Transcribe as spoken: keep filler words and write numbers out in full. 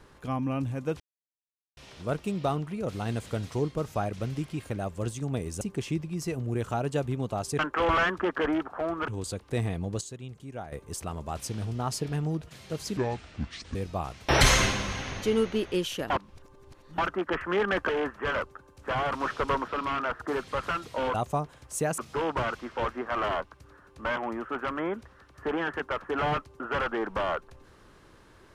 Kamran Haider. Working boundary और line of control पर फायरबंदी की खिलाफ वर्जियों में इजाफी कशीदगी से अमूर खारजा भी मुतासिर कंट्रोल लाइन के करीब खून हो सकते हैं, मुबस्सरीन की राय। इस्लामाबाद से मैं हूं नासिर महमूद, तफसील कुछ देर बाद। जनूबी एशिया भारतीय कश्मीर में कई झड़प, चार मुश्तबा मुसलमान अस्करियत पसंद और सियासत, दो भारतीय फौजी हलाक। मैं हूं यूसुफ जमील, सीरिया से तफसीलात जरा देर बाद।